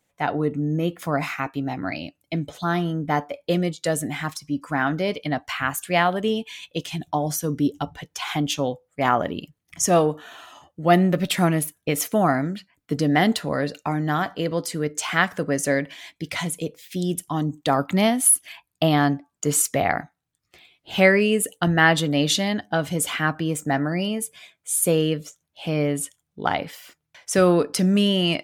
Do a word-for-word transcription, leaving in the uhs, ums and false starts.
that would make for a happy memory, implying that the image doesn't have to be grounded in a past reality. It can also be a potential reality. So when the Patronus is formed, the Dementors are not able to attack the wizard because it feeds on darkness and despair. Harry's imagination of his happiest memories saves his life. So to me,